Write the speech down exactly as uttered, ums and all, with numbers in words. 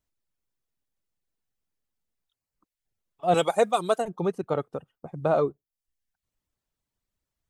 انا بحب عامه كوميديا الكاركتر، بحبها قوي.